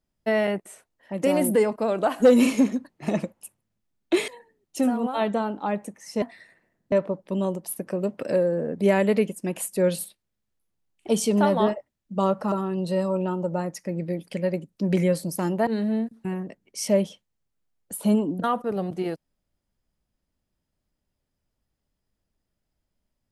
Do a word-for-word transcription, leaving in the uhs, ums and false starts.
Evet. Deniz de Acayip. yok orada. Evet. Tüm Tamam. bunlardan artık şey yapıp bunalıp sıkılıp e, bir yerlere gitmek istiyoruz. Eşimle Tamam. de Balkan önce Hollanda, Belçika gibi ülkelere gittim biliyorsun sen de. Hı hı. E, şey sen Ne yapalım diye